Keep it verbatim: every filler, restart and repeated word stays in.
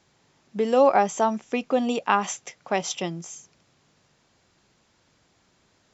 Below are some frequently asked questions.